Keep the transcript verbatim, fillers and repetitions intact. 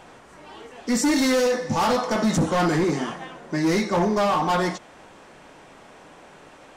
इसीलिए भारत कभी झुका नहीं है। मैं यही कहूंगा हमारे